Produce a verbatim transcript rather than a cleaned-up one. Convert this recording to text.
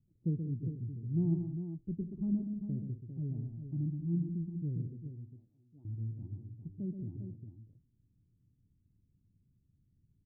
socially distance or not, but the comments focused a lot on an anti-racist rather than a safe angle.